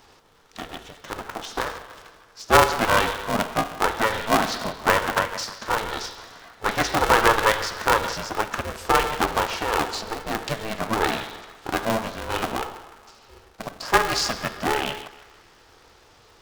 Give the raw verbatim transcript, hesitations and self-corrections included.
Starts with a kind of book by Danny Lewis called Roundabouts and Kindness. The history of Roundabouts and Kindness is that they couldn't find it on their shelves, so they were giving it away, but they wanted to know it. The premise of the game